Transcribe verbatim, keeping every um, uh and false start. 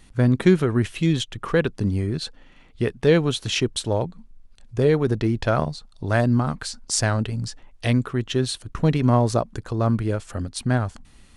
Vancouver refused to credit the news, yet there was the ship's log. There were the details, landmarks, soundings, anchorages for twenty miles up the Columbia from its mouth.